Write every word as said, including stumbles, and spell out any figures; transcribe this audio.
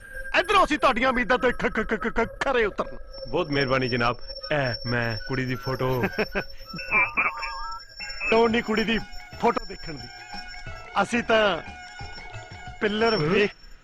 इधरों असीं तुहाडीआं उम्मीदां ते खरे उतरन। बहुत मेहरबानी जनाब। ए मैं कुड़ी दी फोटो लोन दी कुड़ी दी फोटो देखण दी। असीं तां पिलर वेख